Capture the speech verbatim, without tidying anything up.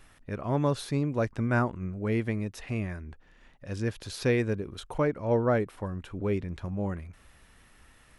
It almost seemed like the mountain waving its hand, as if to say that it was quite all right for him to wait until morning.